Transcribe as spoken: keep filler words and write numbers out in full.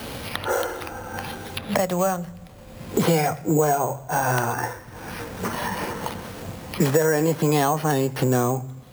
Bad word. Yeah, well, uh, is there anything else I need to know?